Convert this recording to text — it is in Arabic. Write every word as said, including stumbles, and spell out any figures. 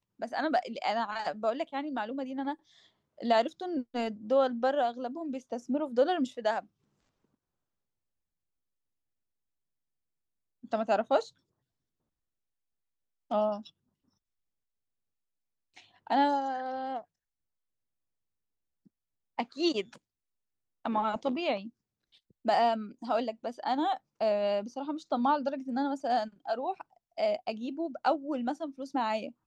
بس انا ب... انا بقول لك يعني المعلومه دي، ان انا اللي عرفته ان الدول بره اغلبهم بيستثمروا في دولار مش في ذهب. انت ما تعرفهاش؟ اه. انا اكيد، ما طبيعي. بقى هقول لك، بس انا آه، بصراحه مش طماعه لدرجه ان انا مثلا اروح آه، اجيبه باول مثلا فلوس معايا.